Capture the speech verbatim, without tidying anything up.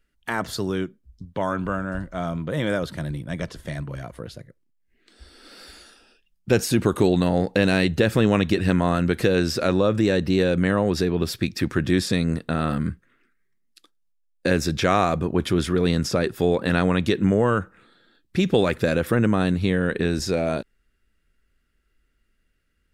absolute barn burner. Um, but anyway, that was kind of neat. I got to fanboy out for a second. That's super cool, Noel. And I definitely want to get him on because I love the idea. Meryl was able to speak to producing um, as a job, which was really insightful. And I want to get more people like that. A friend of mine here is uh,